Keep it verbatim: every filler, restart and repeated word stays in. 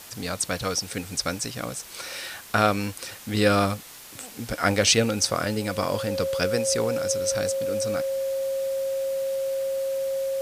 im Jahr zweitausendfünfundzwanzig aus. Ähm, wir engagieren uns vor allen Dingen aber auch in der Prävention, also das heißt mit unseren